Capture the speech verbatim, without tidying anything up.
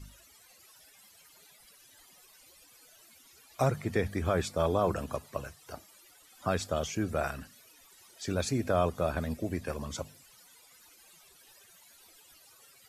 Arkkitehti haistaa laudankappaletta. Haistaa syvään, sillä siitä alkaa hänen kuvitelmansa.